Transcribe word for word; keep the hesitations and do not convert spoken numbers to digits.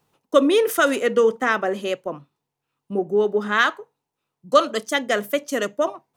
ko min fawi e dow taabal he pom mo goobu haako gonɗo caggal feccere pom